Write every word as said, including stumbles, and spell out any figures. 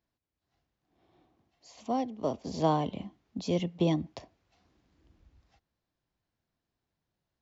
свадьба в зале дербент